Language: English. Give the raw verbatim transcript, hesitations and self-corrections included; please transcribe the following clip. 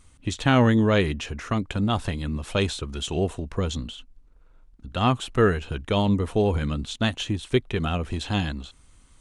His towering rage had shrunk to nothing in the face of this awful presence. The dark spirit had gone before him and snatched his victim out of his hands.